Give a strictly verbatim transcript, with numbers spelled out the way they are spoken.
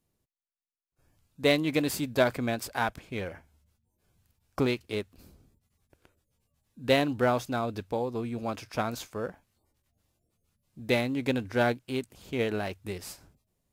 Then you're going to see Documents app here. Click it. Then browse now the photo you want to transfer. Then you're going to drag it here like this.